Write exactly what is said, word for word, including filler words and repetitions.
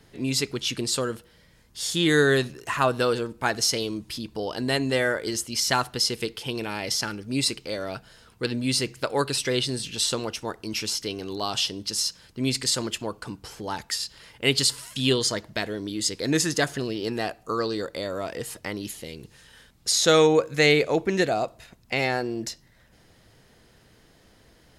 music, which you can sort of hear how those are by the same people. And then there is the South Pacific King and I Sound of Music era, where the music, the orchestrations are just so much more interesting and lush, and just the music is so much more complex, and it just feels like better music. And this is definitely in that earlier era, if anything. So they opened it up, and